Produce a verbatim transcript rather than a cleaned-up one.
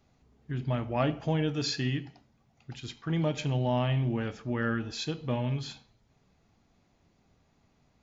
Here's my wide point of the seat, which is pretty much in line with where the sit bones